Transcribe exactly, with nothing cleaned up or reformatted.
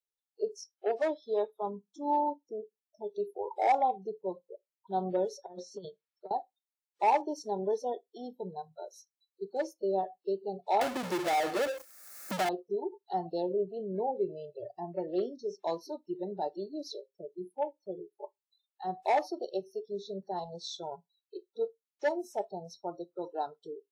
it's over here from two to thirty-four. All of the numbers are same, but all these numbers are even numbers because they are they can all be divided by two and there will be no remainder, and the range is also given by the user, thirty-four, thirty-four. And also the execution time is shown. It took ten seconds for the program to